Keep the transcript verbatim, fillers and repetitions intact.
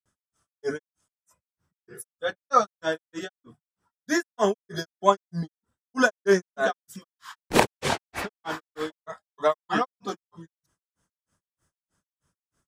This one will point me. Who like this?